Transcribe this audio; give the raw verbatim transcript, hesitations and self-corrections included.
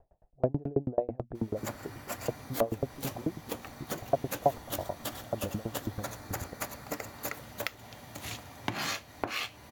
Gwendolen may have been racist, but she may have been greedy. She had a soft heart, and the most she had